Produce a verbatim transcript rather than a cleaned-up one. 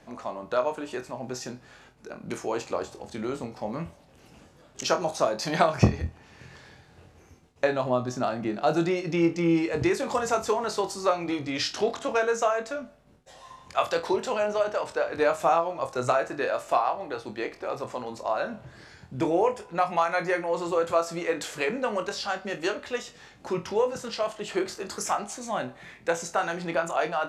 kann. Und darauf will ich jetzt noch ein bisschen, bevor ich gleich auf die Lösung komme. Ich habe noch Zeit, ja, okay. Äh, noch mal ein bisschen eingehen. Also die, die, die Desynchronisation ist sozusagen die, die strukturelle Seite. Auf der kulturellen Seite, auf der, der Erfahrung, auf der Seite der Erfahrung der Subjekte, also von uns allen, droht nach meiner Diagnose so etwas wie Entfremdung, und das scheint mir wirklich kulturwissenschaftlich höchst interessant zu sein. Dass es da nämlich eine ganz eigenartige